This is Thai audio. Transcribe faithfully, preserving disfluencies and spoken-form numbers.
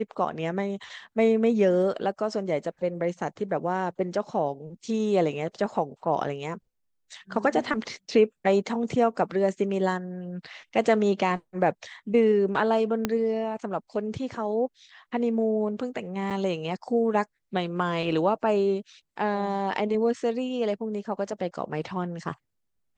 ที่เกาะเนี้ยไม่ไม่ไม่เยอะแล้วก็ส่วนใหญ่จะเป็นบริษัทที่แบบว่าเป็นเจ้าของที่อะไรเงี้ยเจ้าของเกาะอะไรเงี้ยเขาก็จะทำทริปไปท่องเที่ยวกับเรือซิมิลันก็จะมีการแบบดื่มอะไรบนเรือสำหรับคนที่เขาฮันนีมูนเพิ่งแต่งงานอะไรอย่างเงี้ยคู่รักใหม่ๆหรือว่าไปเอ่อแอนนิเวอร์ซารีอะไรพวกนี้เขาก็จะไปเกาะไมทอนค่ะ